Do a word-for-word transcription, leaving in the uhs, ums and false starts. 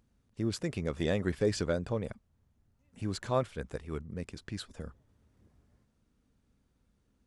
He was thinking of the angry face of Antonia. He was confident that he would make his peace with her.